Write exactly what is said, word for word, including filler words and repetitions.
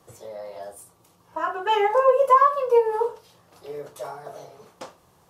Serious. Papa Bear, who are you talking to? You darling.